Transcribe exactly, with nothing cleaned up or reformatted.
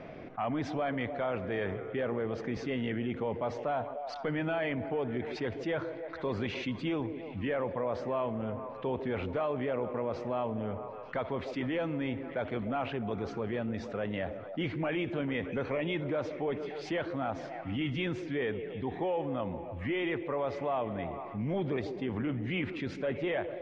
А мы с вами каждое первое воскресенье Великого Поста вспоминаем подвиг всех тех, кто защитил веру православную, кто утверждал веру православную, как во Вселенной, так и в нашей благословенной стране. Их молитвами да хранит Господь всех нас в единстве духовном, в вере в православной, в мудрости, в любви, в чистоте.